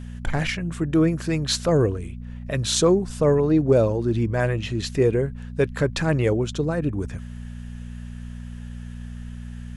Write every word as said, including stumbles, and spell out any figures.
passion for doing things thoroughly, and so thoroughly well did he manage his theater that Catania was delighted with him.